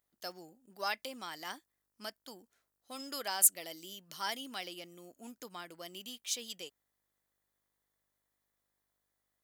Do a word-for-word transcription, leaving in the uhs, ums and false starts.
ಭಾರತವು ಗ್ವಾಟೆಮಾಲಾ ಮತ್ತು ಹೊಂಡುರಾಸ್ಗಳಲ್ಲಿ ಭಾರೀ ಮಳೆಯನ್ನು ಉಂಟುಮಾಡುವ ನಿರೀಕ್ಷೆಯಿದೆ.